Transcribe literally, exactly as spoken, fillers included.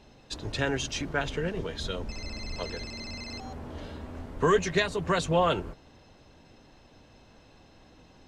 And Tanner's a cheap bastard anyway, so I'll get it. Perugia Castle, press one.